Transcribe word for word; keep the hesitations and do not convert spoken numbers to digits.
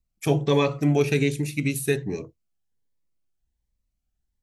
Çok da vaktim boşa geçmiş gibi hissetmiyorum.